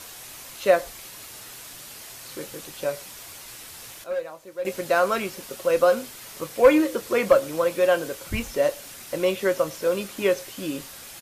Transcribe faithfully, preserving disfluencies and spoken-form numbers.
Check. Just wait for it to check. Alright, I'll say ready for download. You just hit the play button. Before you hit the play button, you want to go down to the preset and make sure it's on Sony P S P.